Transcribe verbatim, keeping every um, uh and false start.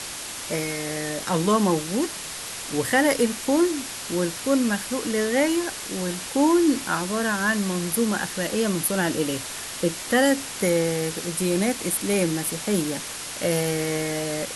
آه الله موجود وخلق الكون، والكون مخلوق لغاية، والكون عبارة عن منظومة أخلاقية من صنع الإله. الثلاث ديانات إسلام، مسيحية، آه